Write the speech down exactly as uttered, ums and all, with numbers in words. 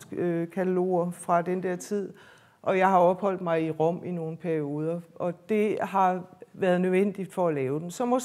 kataloger fra den der tid, og jeg har opholdt mig i Rom i nogle perioder, og det har været nødvendigt for at lave den. Så